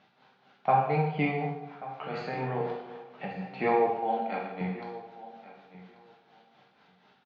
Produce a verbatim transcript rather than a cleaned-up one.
Tanglin Hill, Crescent Road, and Tiong Poh Avenue.